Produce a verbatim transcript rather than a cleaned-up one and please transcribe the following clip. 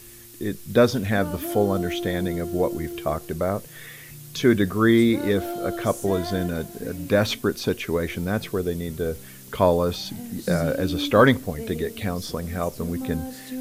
it doesn't have the full understanding of what we've talked about. To a degree, if a couple is in a, a desperate situation, that's where they need to call us uh, as a starting point to get counseling help, and we can